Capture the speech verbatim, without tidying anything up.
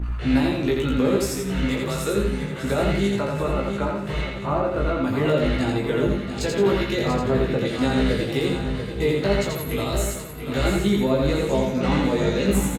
Nine little birds episode Gandhi ತತ್ವ ತರ್ಕ, ಭಾರತದ ಮಹಿಳಾ ವಿಜ್ಞಾನಿಗಳು, ಚಟುವಟಿಕೆ ಆಧಾರಿತ ವಿಜ್ಞಾನ ಕಲಿಕೆ, A touch of class, Gandhi warrior of non violence.